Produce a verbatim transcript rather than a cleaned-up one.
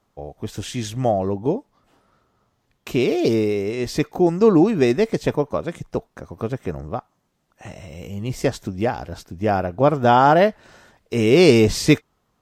questo sismologo, che secondo lui vede che c'è qualcosa che tocca, qualcosa che non va. Eh, inizia a studiare, a studiare, a guardare, e se